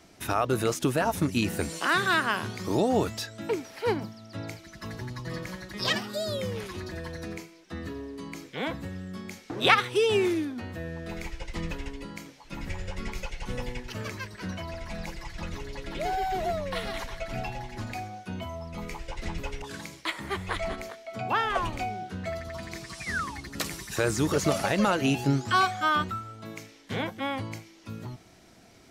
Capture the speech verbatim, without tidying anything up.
Farbe wirst du werfen, Ethan? Ah. Rot. Mhm. Hm? Yahoo! Wow! Versuch es noch einmal, Ethan. Aha.